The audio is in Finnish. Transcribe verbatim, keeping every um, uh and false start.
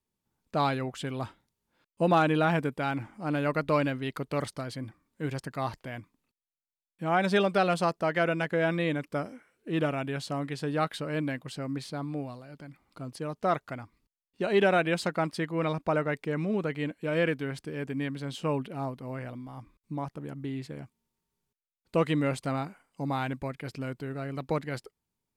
taajuuksilla. Oma ääni lähetetään aina joka toinen viikko torstaisin yhdestä kahteen. Ja aina silloin tällöin saattaa käydä näköjään niin, että Ida-radiossa onkin se jakso ennen kuin se on missään muualla, joten kannattaa olla tarkkana. Ja Ida-radiossa kannattaa kuunnella paljon kaikkea muutakin ja erityisesti Eetin Niemisen Sold Out-ohjelmaa. Mahtavia biisejä. Toki myös tämä Oma ääni podcast löytyy kaikilta podcast